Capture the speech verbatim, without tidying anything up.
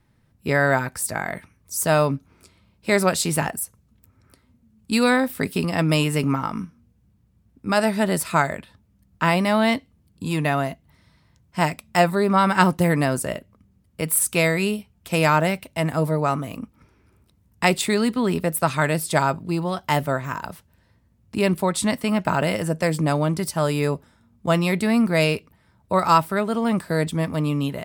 You're a rock star. So here's what she says. You are a freaking amazing mom. Motherhood is hard. I know it. You know it. Heck, every mom out there knows it. It's scary, chaotic, and overwhelming. I truly believe it's the hardest job we will ever have. The unfortunate thing about it is that there's no one to tell you when you're doing great or offer a little encouragement when you need it.